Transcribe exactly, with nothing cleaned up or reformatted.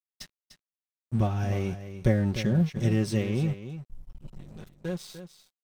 by Behringer. It is a, lift this,